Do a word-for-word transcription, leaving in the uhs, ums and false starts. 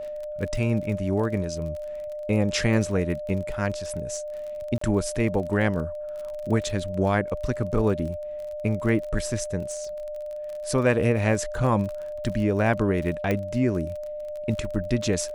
attained in the organism and translated in consciousness into a stable grammar which has wide applicability and great persistence, so that it has come to be elaborated ideally into prodigious